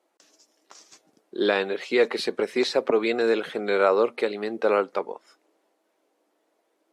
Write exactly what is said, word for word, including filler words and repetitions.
La energía que se precisa proviene del generador que alimenta el altavoz.